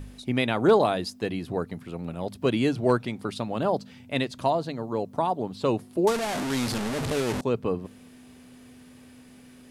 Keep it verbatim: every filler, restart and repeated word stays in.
He may not realize that he's working for someone else, but he is working for someone else, and it's causing a real problem. So for that reason, we'll play a clip of